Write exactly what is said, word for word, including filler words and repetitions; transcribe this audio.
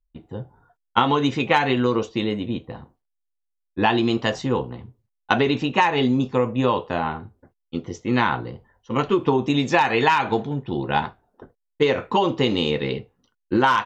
a modificare il loro stile di vita, l'alimentazione, a verificare il microbiota intestinale, soprattutto utilizzare l'agopuntura per contenere la